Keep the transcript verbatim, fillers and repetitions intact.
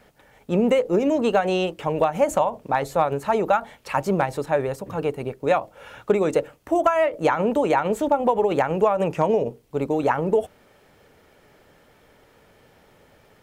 임대 의무기간이 경과해서 말소하는 사유가 자진 말소 사유에 속하게 되겠고요. 그리고 이제 포괄 양도 양수 방법으로 양도하는 경우, 그리고 양도